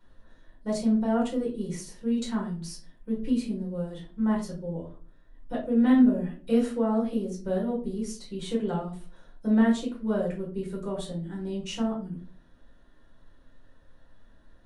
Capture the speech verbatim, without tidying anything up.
Let him bow to the east three times, repeating the word Matabor. But remember, if while he is bird or beast he should laugh, the magic word would be forgotten and the enchantment